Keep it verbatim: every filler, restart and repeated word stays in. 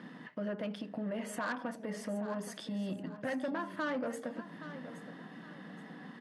Você tem que conversar com as pessoas que... Pra desabafar, igual você tá falando.